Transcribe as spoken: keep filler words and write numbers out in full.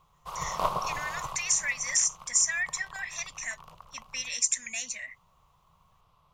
In one of these races, the Saratoga Handicap, he beat Exterminator.